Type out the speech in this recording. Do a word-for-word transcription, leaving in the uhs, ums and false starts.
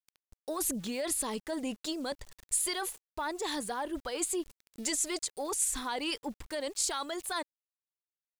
ਉਸ gear cycle ਦੀ ਕੀਮਤ ਸਿਰਫ਼ ਪੰਜ ਹਜ਼ਾਰ ਰੁਪਏ ਸੀ, ਜਿਸ ਵਿੱਚ ਉਹ ਸਾਰੇ ਉਪਕਰਨ ਸ਼ਾਮਲ ਸਨ।